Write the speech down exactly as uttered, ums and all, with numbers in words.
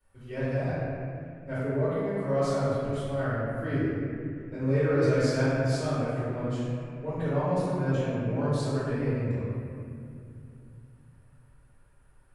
have yet had. After walking across, I was perspiring freely, and later, as I sat in the sun after lunch, one could almost imagine a warm summer day in England.